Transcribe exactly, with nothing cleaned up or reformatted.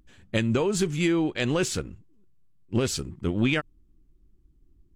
And those of you, and listen, listen, that we are